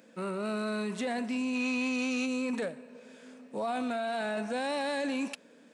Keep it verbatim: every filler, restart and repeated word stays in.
جديد وما ذلك